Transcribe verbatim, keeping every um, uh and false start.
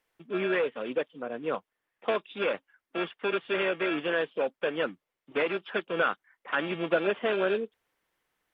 의회에서 이같이 말하며 터키에 보스포루스 해협에 의존할 수 없다면 내륙 철도나 단위 부강을 사용하는